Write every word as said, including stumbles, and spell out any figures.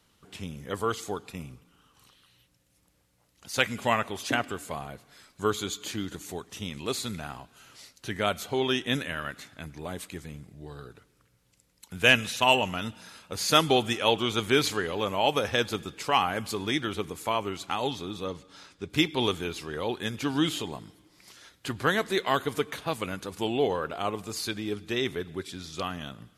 Verse fourteen. Second Chronicles chapter five, verses two to fourteen. Listen now to God's holy, inerrant, and life-giving word. Then Solomon assembled the elders of Israel and all the heads of the tribes, the leaders of the fathers' houses of the people of Israel in Jerusalem, to bring up the ark of the covenant of the Lord out of the city of David, which is Zion.